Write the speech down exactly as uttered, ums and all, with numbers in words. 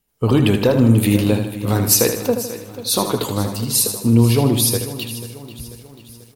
Rue de Tannenville, vingt-sept, cent quatre-vingt-dix Nogent-le-Sec